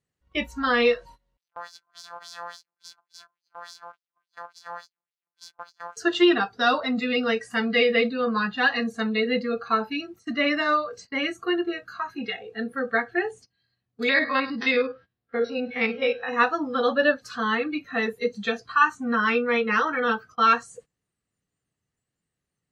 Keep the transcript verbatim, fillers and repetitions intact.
It's my... Switching it up though and doing like some days I do a matcha and some days I do a coffee. Today though, today is going to be a coffee day, and for breakfast we are going to do protein pancakes. I have a little bit of time because it's just past nine right now and I don't have class